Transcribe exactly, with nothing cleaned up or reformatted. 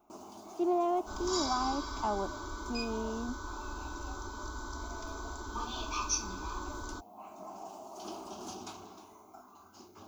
Similarity-wise, I would say